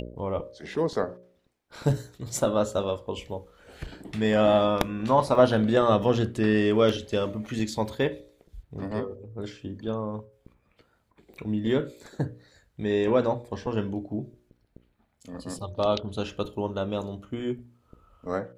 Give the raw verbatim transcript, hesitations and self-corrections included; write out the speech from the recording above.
Voilà. C'est chaud ça. Ça va, ça va, franchement. Mais euh, non, ça va, j'aime bien. Avant, j'étais ouais, j'étais un peu plus excentré. Donc, Mhm. euh, là, je suis bien au milieu. Mais ouais, non, franchement, j'aime beaucoup. C'est Mhm. sympa, comme ça, je suis pas trop loin de la mer non plus. Ouais.